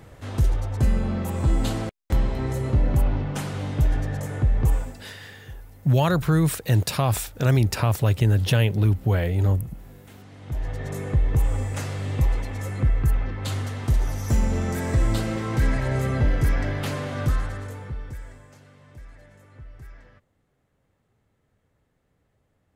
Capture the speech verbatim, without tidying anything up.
Waterproof and tough, and I mean tough like in a giant loop way, you know.